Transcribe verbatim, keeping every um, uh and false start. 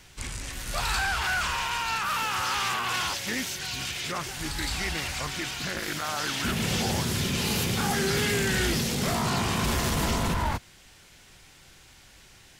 This is just the beginning of the pain I report. I live!